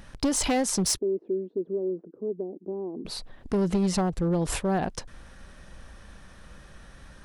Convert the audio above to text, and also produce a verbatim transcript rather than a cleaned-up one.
This has some spacers as well as the cobalt bombs, though these aren't the real threat.